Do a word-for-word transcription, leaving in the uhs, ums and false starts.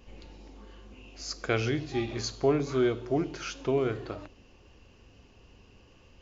скажите используя пульт что это